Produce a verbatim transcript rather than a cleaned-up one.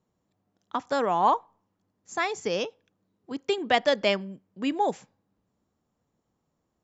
After all, science say we think better than we move.